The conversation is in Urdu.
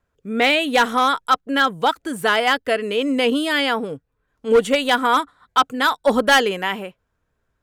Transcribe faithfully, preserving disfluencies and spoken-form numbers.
میں یہاں اپنا وقت ضائع کرنے نہیں آیا ہوں! مجھے یہاں اپنا عہدہ لینا ہے۔